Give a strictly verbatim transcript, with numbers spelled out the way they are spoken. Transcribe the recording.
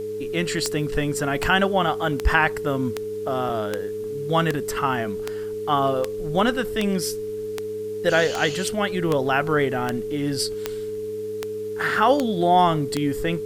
interesting things, and I kind of want to unpack them uh, one at a time. Uh, one of the things that I, I just want you to elaborate on is, how long do you think